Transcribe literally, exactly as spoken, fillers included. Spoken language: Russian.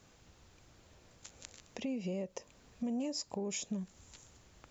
привет мне скучно